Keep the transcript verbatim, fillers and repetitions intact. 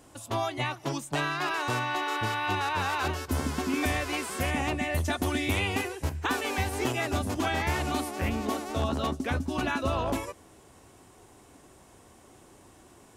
Los voy a ajustar. Me dicen el chapulín, a mí me siguen los buenos. Tengo todo calculado.